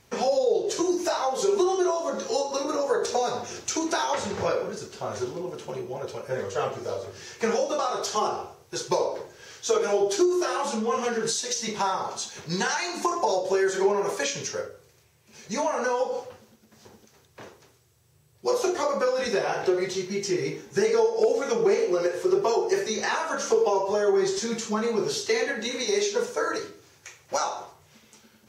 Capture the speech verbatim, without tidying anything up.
Whole two thousand, a little bit over, a little bit over a ton. two thousand, what is a ton? Is it a little over twenty-one or twenty? Anyway, it's around two thousand. Can hold about a ton, this boat. So it can hold two thousand one hundred sixty pounds. Nine football players are going on a fishing trip. You want to know what's the probability that, W T P T, they go over the weight limit for the boat if the average football player weighs two twenty with a standard deviation of thirty? Well,